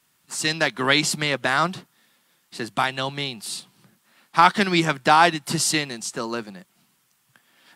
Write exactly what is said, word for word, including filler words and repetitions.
sin that grace may abound? He says, by no means. How can we have died to sin and still live in it?